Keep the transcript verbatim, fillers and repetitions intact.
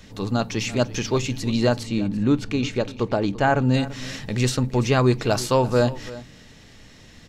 To znaczy świat przyszłości cywilizacji ludzkiej, świat totalitarny, gdzie są podziały klasowe.